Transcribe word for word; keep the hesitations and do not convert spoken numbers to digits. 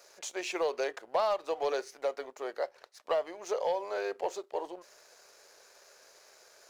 Środek, bardzo bolesny dla tego człowieka, sprawił, że on poszedł po rozum.